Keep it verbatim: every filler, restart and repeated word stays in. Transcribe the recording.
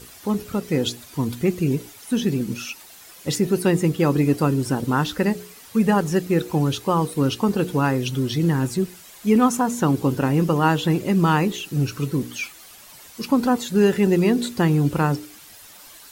ponto proteste ponto pt, sugerimos as situações em que é obrigatório usar máscara, cuidados a ter com as cláusulas contratuais do ginásio e a nossa ação contra a embalagem a mais nos produtos. Os contratos de arrendamento têm um prazo